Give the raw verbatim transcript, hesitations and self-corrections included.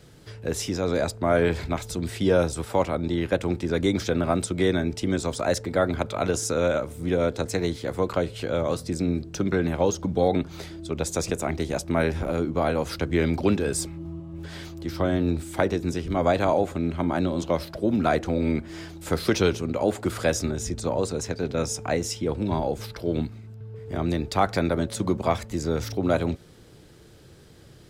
Es hieß also erstmal nachts um vier sofort an die Rettung dieser Gegenstände ranzugehen. Ein Team ist aufs Eis gegangen, hat alles äh, wieder tatsächlich erfolgreich äh, aus diesen Tümpeln herausgeborgen, sodass das jetzt eigentlich erstmal äh, überall auf stabilem Grund ist. Die Schollen falteten sich immer weiter auf und haben eine unserer Stromleitungen verschüttet und aufgefressen. Es sieht so aus, als hätte das Eis hier Hunger auf Strom. Wir haben den Tag dann damit zugebracht, diese Stromleitung